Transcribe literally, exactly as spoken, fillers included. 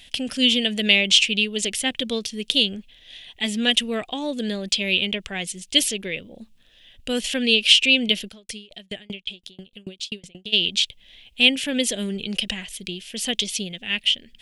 conclusion of the marriage treaty was acceptable to the king, as much were all the military enterprises disagreeable, both from the extreme difficulty of the undertaking in which he was engaged, and from his own incapacity for such a scene of action.